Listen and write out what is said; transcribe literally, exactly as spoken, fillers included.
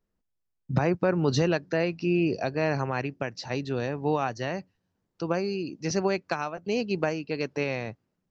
भाई पर मुझे लगता है कि अगर हमारी परछाई जो है वो आ जाए तो भाई, जैसे वो एक कहावत नहीं है कि भाई क्या कहते हैं,